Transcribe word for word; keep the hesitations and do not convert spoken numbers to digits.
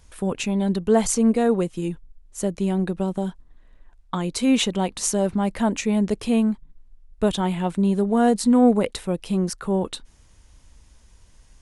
"Fortune and a blessing go with you," said the younger brother. "I too should like to serve my country and the king, but I have neither words nor wit for a king's court."